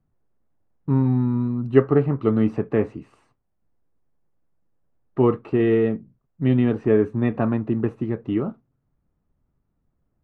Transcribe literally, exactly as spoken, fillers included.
Mm, yo, por ejemplo, no hice tesis porque mi universidad es netamente investigativa.